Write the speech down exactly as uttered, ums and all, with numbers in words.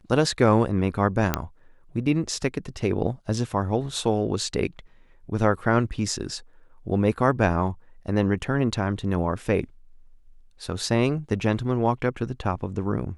Let us go and make our bow. We needn't stick at the table as if our whole soul was staked with our crown pieces. We'll make our bow, and then return in time to know our fate." So saying, the gentleman walked up to the top of the room.